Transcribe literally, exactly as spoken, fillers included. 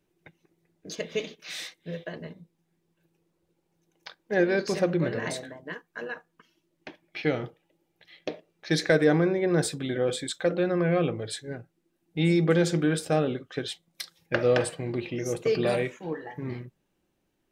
Γιατί δεν ήταν. Ε, δεν το θα μπει μετά. Εμένα, αλλά... Ποιο? Ξέρεις κάτι, άμα είναι για να συμπληρώσεις, κάτω ένα μεγάλο μέρος σιγά. Ή μπορεί να συμπληρώσεις τα άλλα λίγο, ξέρεις. Εδώ, ας πούμε, που έχει λίγο στο πλάι. Στην καρφούλα, ναι. Mm.